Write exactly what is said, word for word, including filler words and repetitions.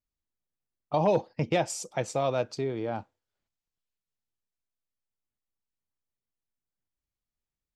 Oh, yes, I saw that too. Yeah.